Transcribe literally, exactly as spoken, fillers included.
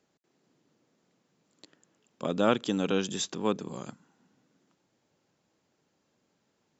подарки на рождество два